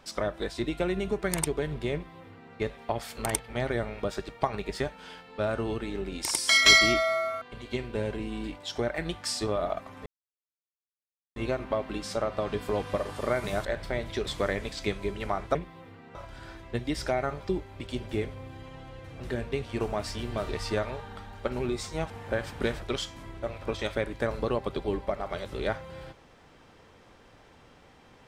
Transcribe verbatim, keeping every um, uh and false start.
subscribe guys. Jadi kali ini gue pengen cobain game Gate of Nightmare yang bahasa Jepang nih guys ya, baru rilis. Jadi ini game dari Square Enix. Wah, ini kan publisher atau developer keren ya, adventure Square Enix, game-gamenya mantap. Dan dia sekarang tuh bikin game menggandeng Hiro Mashima guys, yang penulisnya Brave Brave, terus yang terusnya Fairy Tail baru apa tuh, gue lupa namanya tuh ya.